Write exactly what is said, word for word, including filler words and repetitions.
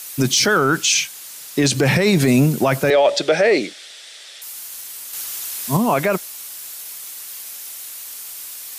the church is behaving like they ought to behave. Oh, I got to...